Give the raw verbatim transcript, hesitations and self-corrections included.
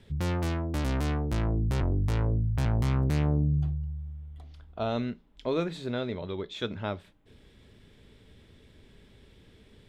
Um, although this is an early model which shouldn't have